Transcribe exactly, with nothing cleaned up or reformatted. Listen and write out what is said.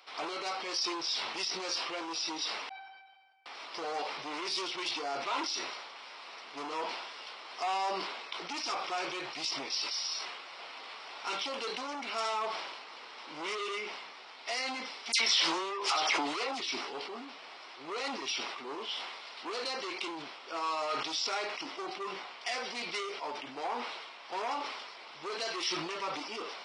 another person's business premises for the reasons which they are advancing. You know, um, these are private businesses, and so they don't have really any fixed rule as to when they should open, when they should close, whether they can uh, decide to open every day of the month, or whether they should never be ill.